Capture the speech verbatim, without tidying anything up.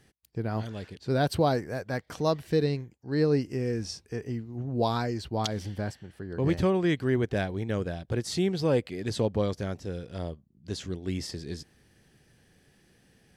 You know, I like it. So that's why that, that club fitting really is a, a wise, wise investment for your well, game. Well, we totally agree with that. We know that. But it seems like this all boils down to uh, this release is, is